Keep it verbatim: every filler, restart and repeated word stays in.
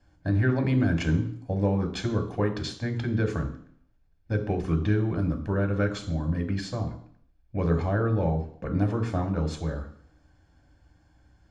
And here let me mention, although the two are quite distinct and different, that both the dew and the bread of Exmoor may be sought, whether high or low, but never found elsewhere.